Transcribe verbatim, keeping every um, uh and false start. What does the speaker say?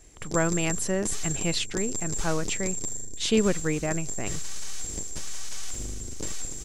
romances and history and poetry, she would read anything.